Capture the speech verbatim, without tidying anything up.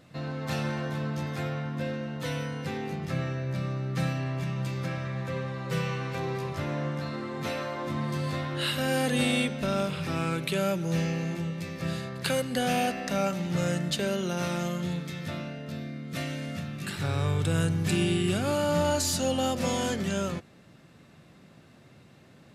Hari bahagiamu kan datang menjelang, kau dan dia selamanya